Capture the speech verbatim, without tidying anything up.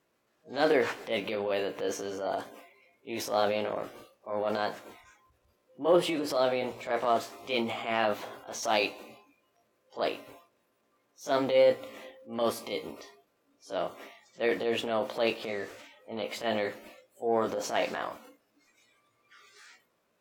another dead giveaway that this is uh, Yugoslavian or, or whatnot. Most Yugoslavian tripods didn't have a sight plate. Some did, most didn't. So there, there's no plate here in the extender for the sight mount.